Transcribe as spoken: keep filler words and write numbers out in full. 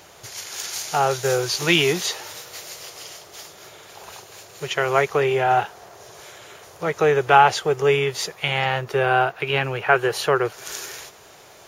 of those leaves, which are likely uh, likely the basswood leaves. And uh, again, we have this sort of